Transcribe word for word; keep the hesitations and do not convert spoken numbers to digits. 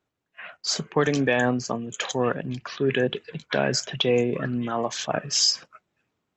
Supporting bands on the tour included It Dies Today and Malefice.